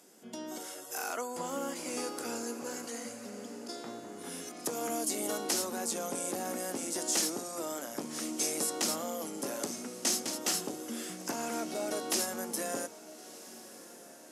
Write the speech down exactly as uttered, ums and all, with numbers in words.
I don't wanna hear you calling my name. 떨어진 온도가 정이라면 이제 추워나 It's gone down. 알아버렸다면 돼.